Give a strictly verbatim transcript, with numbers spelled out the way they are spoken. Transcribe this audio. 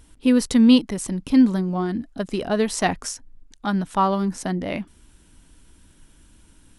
He was to meet this enkindling one of the other sex on the following Sunday.